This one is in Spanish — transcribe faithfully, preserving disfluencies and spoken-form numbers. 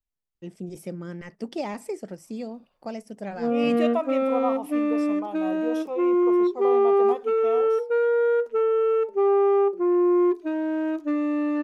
el fin de semana. ¿Tú qué haces, Rocío? ¿Cuál es tu trabajo? Y yo también trabajo fin de semana. Yo soy profesora de matemáticas.